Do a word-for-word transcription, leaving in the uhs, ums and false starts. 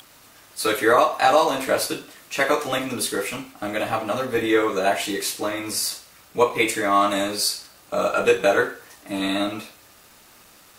So if you're all, at all interested, check out the link in the description. I'm going to have another video that actually explains what Patreon is uh, a bit better, and